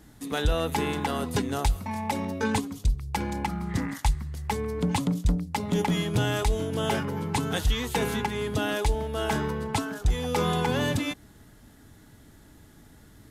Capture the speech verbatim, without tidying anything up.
My love ain't not enough. You be my woman, and she said she be my woman. You already